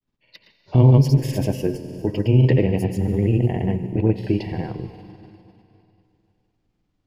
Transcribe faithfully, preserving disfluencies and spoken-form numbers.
Holmes' successes were gained against Marine and Whitby Town.